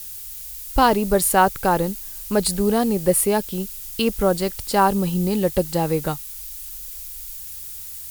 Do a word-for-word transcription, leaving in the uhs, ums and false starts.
ਭਾਰੀ ਬਰਸਾਤ ਕਾਰਨ ਮਜ਼ਦੂਰਾਂ ਨੇ ਦੱਸਿਆ ਕਿ ਇਹ ਪ੍ਰੋਜੈਕਟ ਚਾਰ ਮਹੀਨੇ ਲਟਕ ਜਾਵੇਗਾ।